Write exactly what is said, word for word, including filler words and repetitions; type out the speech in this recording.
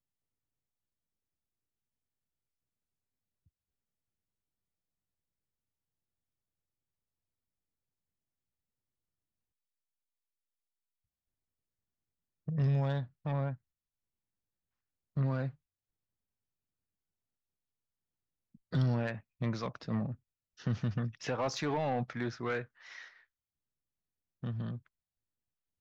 Ouais, ouais, ouais, ouais, exactement. C'est rassurant en plus, ouais. Mhm.